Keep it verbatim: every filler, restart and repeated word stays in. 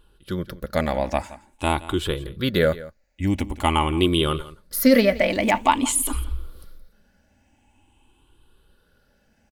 YouTube-kanavalta tämä kyseinen video. YouTube-kanavan nimi on Syrjäteillä Japanissa.